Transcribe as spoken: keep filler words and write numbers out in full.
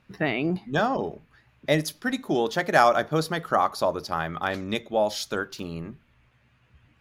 thing. No. And it's pretty cool. Check it out. I post my Crocs all the time. I'm Nick Walsh thirteen.